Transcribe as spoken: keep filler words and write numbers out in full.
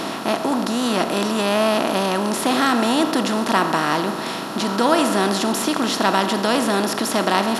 É, o guia ele é, é um encerramento de um trabalho de dois anos, de um ciclo de trabalho de dois anos que o Sebrae vem